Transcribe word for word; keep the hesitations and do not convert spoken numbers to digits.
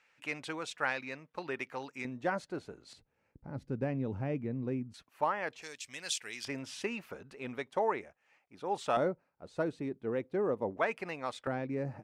into Australian political injustices. Pastor Daniel Hagan leads Fire Church Ministries in Seaford in Victoria. He's also Associate Director of Awakening Australia